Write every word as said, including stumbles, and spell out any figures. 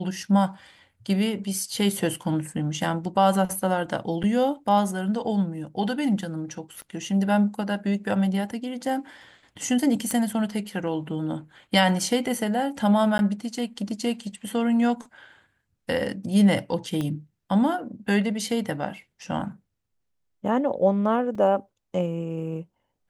oluşma gibi bir şey söz konusuymuş. Yani bu bazı hastalarda oluyor, bazılarında olmuyor. O da benim canımı çok sıkıyor. Şimdi ben bu kadar büyük bir ameliyata gireceğim. Düşünsene iki sene sonra tekrar olduğunu. Yani şey deseler tamamen bitecek, gidecek, hiçbir sorun yok. Ee, yine okeyim. Ama böyle bir şey de var şu an. Yani onlar da